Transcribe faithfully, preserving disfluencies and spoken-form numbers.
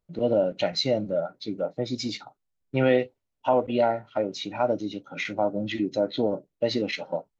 很多的展现的这个分析技巧，因为 Power B I 还有其他的这些可视化工具在做分析的时候，